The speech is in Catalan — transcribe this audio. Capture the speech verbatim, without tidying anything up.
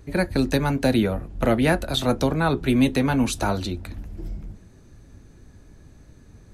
Crec que el tema anterior, però aviat es retorna al primer tema nostàlgic.